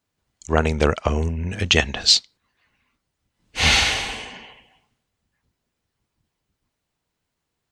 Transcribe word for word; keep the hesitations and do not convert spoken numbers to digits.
running their own agendas.